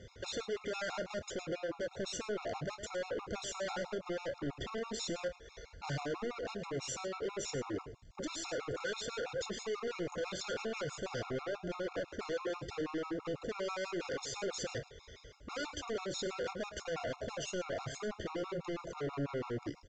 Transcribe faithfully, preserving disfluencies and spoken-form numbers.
Sibika abatoɔ no bɛkɔso abatoɔ mpɛsɛ ahodoɔ mpɛnsia ahanu aduoson nson no. Gye sɛ nkɔnso atifi ne nkɔnso nnɔfo a wɔwɔ apueɛ no ntam no nko ara na ɛsiane sɛ wɔntumi nso abatoɔ akɔ so afompini no bi kɔ mu no bi.